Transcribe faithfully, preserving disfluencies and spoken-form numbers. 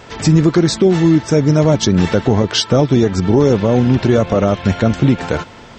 Ці не выкарыстоўваюцца абвінавачанні такога кшталту, як зброя ва ўнутрыапаратных канфліктах.